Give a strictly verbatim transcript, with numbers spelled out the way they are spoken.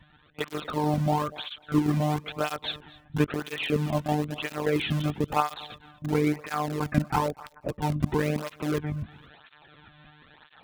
Nicholas Marx, who remarked that the tradition of all the generations of the past weighed down like an alp upon the brain of the living.